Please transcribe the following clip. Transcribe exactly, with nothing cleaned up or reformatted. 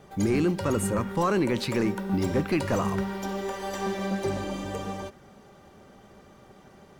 மேலும் பல சிறப்பான நிகழ்ச்சிகளை நீங்கள் கேட்கலாம்.